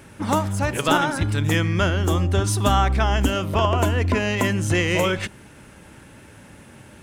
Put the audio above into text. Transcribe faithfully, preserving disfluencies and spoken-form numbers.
Wir waren im siebten Himmel und es war keine Wolke in See. Wolke.